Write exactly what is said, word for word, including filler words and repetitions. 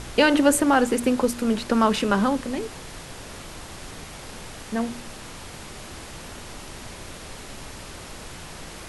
E onde você mora, vocês têm costume de tomar o chimarrão também? Não?